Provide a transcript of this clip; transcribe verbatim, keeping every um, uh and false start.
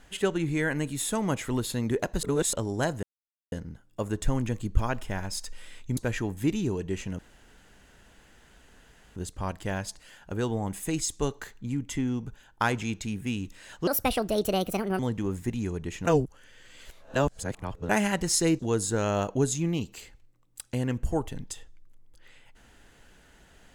H W here, and thank you so much for listening to episode eleven of the Tone Junkie podcast, a special video edition of this podcast, available on Facebook, YouTube, I G T V. A little special day today because I don't normally do a video edition. Oh, no, what I had to say was uh, was unique and important.